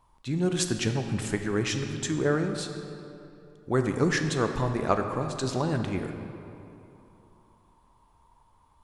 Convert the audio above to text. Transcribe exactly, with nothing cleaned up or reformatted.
Do you notice the general configuration of the two areas? Where the oceans are upon the outer crust is land here.